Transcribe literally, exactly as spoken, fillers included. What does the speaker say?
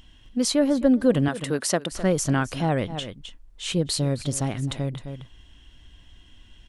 "Monsieur has been good enough to accept a place in our carriage," she observed as I entered.